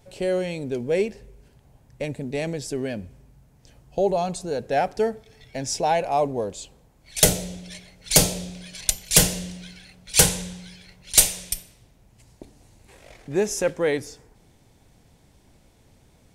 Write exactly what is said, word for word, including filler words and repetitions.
carrying the weight and can damage the rim. Hold on to the adapter and slide outwards. This separates